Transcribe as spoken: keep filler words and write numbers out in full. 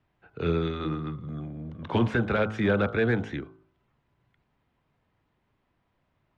koncentrácia na prevenciu.